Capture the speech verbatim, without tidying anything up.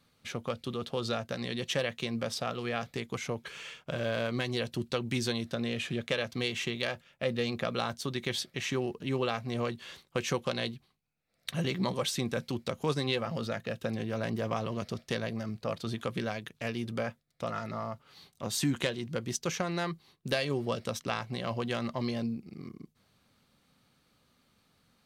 sokat tudott hozzátenni, hogy a csereként beszálló játékosok mennyire tudtak bizonyítani, és hogy a keret mélysége egyre inkább látszódik, és, és jó, jó látni, hogy, hogy sokan egy elég magas szintet tudtak hozni. Nyilván hozzá kell tenni, hogy a lengyel válogatott tényleg nem tartozik a világ elitbe, talán a, a szűk elitbe biztosan nem, de jó volt azt látni, ahogyan, amilyen